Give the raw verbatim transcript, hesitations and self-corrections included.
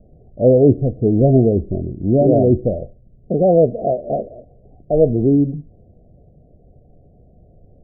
I always have to run away from it, run yeah. away fast. Like I love, I, I, I love to read.